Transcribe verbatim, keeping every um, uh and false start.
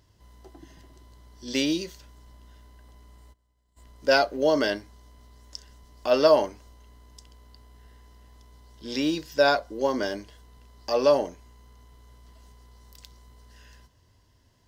Leave that woman alone. Leave that woman alone.